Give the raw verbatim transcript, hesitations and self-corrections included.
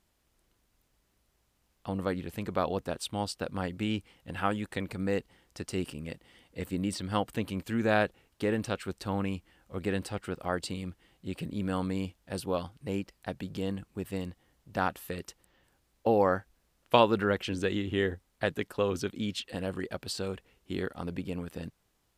I want to invite you to think about what that small step might be and how you can commit to taking it. If you need some help thinking through that, get in touch with Tony or get in touch with our team. You can email me as well, Nate at begin within dot fit, or follow the directions that you hear at the close of each and every episode here on the Begin Within.